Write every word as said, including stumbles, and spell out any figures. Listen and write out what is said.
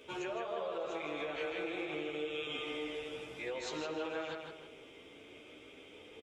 جاء في جحيم يصلونها